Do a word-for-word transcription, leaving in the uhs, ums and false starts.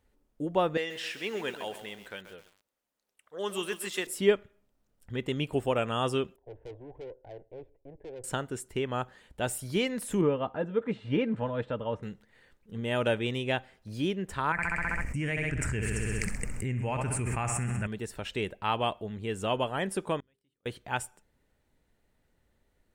Oberwellenschwingungen aufnehmen könnte. Und so sitze ich jetzt hier mit dem Mikro vor der Nase und versuche ein echt interessantes Thema, das jeden Zuhörer, also wirklich jeden von euch da draußen, mehr oder weniger, jeden Tag direkt betrifft, in Worte zu fassen, damit ihr es versteht. Aber um hier sauber reinzukommen, möchte ich euch erst